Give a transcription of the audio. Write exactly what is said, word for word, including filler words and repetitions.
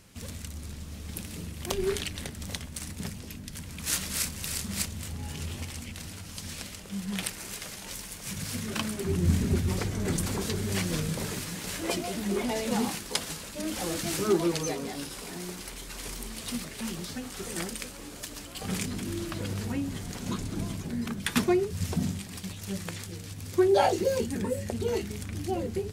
Point. Point.